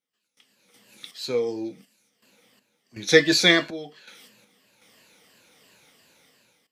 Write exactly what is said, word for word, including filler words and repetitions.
So you take your sample,